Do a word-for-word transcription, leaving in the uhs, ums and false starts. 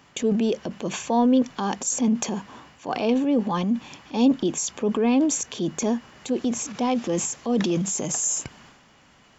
to be a performing arts centre for everyone, and its programs cater to its diverse audiences.